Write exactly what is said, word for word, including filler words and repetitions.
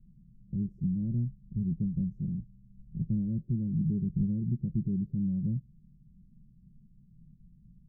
e il Signore lo ricompenserà. Appena letto dal libro dei Proverbi, capitolo diciannove,